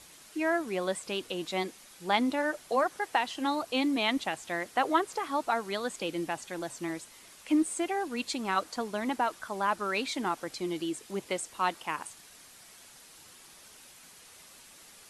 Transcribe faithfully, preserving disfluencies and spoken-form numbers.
If you're a real estate agent, lender, or professional in Manchester that wants to help our real estate investor listeners, consider reaching out to learn about collaboration opportunities with this podcast.